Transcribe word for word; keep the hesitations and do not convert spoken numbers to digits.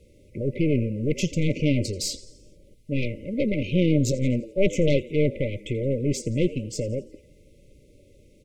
located in Wichita, Kansas. Now, I've got my hands on an ultralight aircraft here, or at least the makings of it.